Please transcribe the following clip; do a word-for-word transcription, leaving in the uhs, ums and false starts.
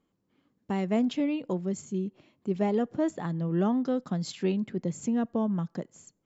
By venturing oversea developers are no longer constrained to the Singapore markets